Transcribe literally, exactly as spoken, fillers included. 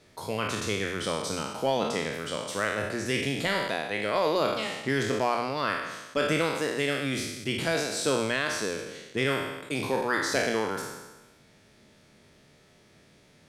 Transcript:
quantitative results and not qualitative results, right? Like, because they can count that. They go, oh, look, yeah. here's the bottom line. But they don't, they don't use, because it's so massive, they don't incorporate second order